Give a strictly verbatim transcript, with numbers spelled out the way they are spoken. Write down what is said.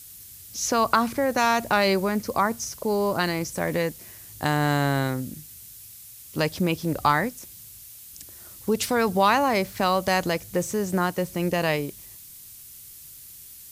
So after that, I went to art school and I started um, like making art, which for a while I felt that like this is not the thing that I